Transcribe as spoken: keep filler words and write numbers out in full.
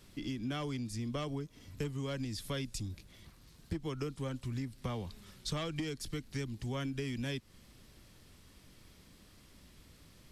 now in Zimbabwe, everyone is fighting. People don't want to leave power. So how do you expect them to one day unite?